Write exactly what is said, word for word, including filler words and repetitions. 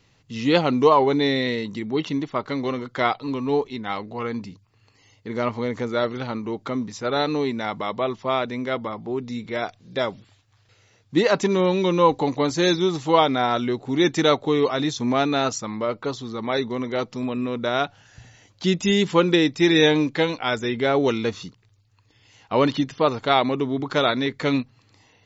je hando a wane girbokin difa kan gona ka ngano ina gorandi irga na fugan kan zavril hando kan bisarano ina babal fa dinga babodi ga dabu bi atino ngono konkonse zuzu fo na le courrier tira koyo ali sumana samba kasu zamai gona ga tumanno da kiti fonde tiriyan kan azaiga wallafi a wani kiti fa ka Amadu Bubakar ne kan